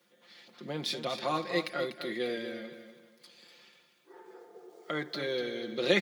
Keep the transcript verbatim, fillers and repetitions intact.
Mensen, dat haal ik uit de, uit de bericht.